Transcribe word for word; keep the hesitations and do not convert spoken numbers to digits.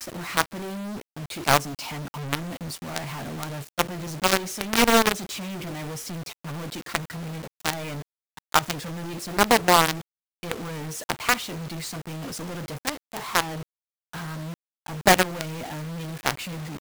that were happening in two thousand ten on. It was where I had a lot of urban visibility, so you know there was a change, and I was seeing technology come coming into play, and how things were moving. So number one, it was a passion to do something that was a little different, that had um, a better way of manufacturing